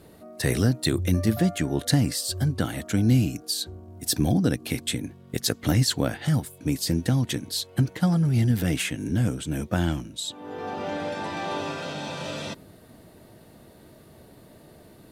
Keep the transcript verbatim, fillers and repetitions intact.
tailored to individual tastes and dietary needs. It's more than a kitchen, it's a place where health meets indulgence and culinary innovation knows no bounds.